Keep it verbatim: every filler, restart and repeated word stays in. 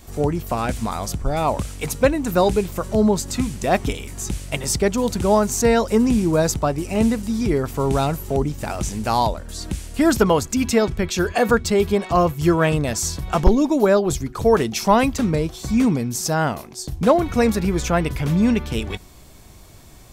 forty-five miles per hour. It's been in development for almost two decades and is scheduled to go on sale in the U S by the end of the year for around forty thousand dollars. Here's the most detailed picture ever taken of Uranus. A beluga whale was recorded trying to make human sounds. No one claims that he was trying to communicate with